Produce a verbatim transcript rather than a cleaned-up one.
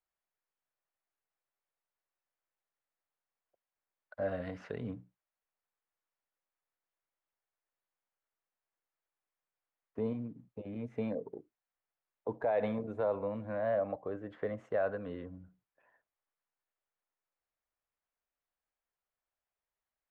É isso aí. Sim, sim, sim. O, o carinho dos alunos, né, é uma coisa diferenciada mesmo.